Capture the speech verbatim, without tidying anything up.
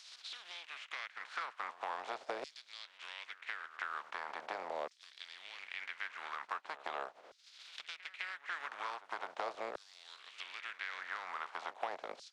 Walter Scott himself informs us that he did not draw the character of Dandy Dinmont in any one individual in particular, but that the character would well fit a dozen or more of the Litterdale yeomen of his acquaintance.